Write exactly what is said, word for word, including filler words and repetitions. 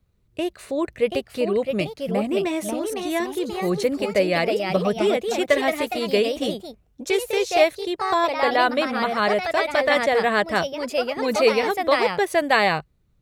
एक food critic के रूप में मैंने महसूस किया कि भोजन की तैयारी बहुत ही अच्छी तरह से की गई थी, जिससे शेफ की पाक कला में महारत का पता चल रहा था। मुझे यह बहुत पसंद आया।